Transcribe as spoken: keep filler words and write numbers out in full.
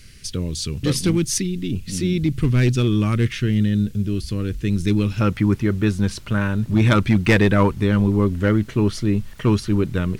Also. Just with C D. Mm-hmm. C D provides a lot of training and those sort of things. They will help you with your business plan. We help you get it out there, and we work very closely closely with them.